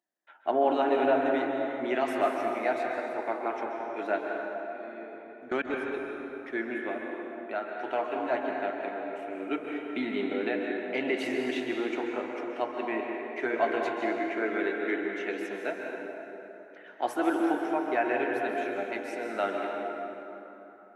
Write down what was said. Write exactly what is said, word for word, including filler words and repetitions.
Ama orada hani önemli bir miras var çünkü gerçekten sokaklar çok özel. Gölgezi köyümüz var. Yani fotoğraflarını da erkekler görmüşsünüzdür. Bildiğim böyle elle çizilmiş gibi böyle çok çok tatlı bir köy, adacık gibi bir köy böyle gölün içerisinde. Aslında böyle ufak ufak yerlere biz demişler. Hepsinin daha önce